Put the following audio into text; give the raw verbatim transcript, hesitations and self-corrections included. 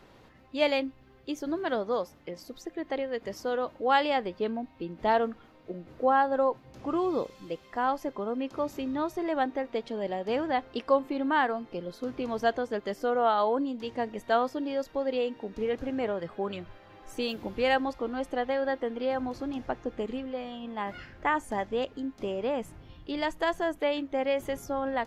Yellen y su número dos, el subsecretario de Tesoro Walia Adeyemo, pintaron un cuadro crudo de caos económico si no se levanta el techo de la deuda y confirmaron que los últimos datos del Tesoro aún indican que Estados Unidos podría incumplir el primero de junio. Si incumpliéramos con nuestra deuda tendríamos un impacto terrible en la tasa de interés, y las tasas de intereses son la